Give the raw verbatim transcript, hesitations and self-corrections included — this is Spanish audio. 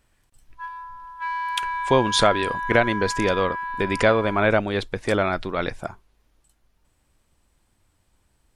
Fue un sabio, gran investigador, dedicado de manera muy especial a la naturaleza.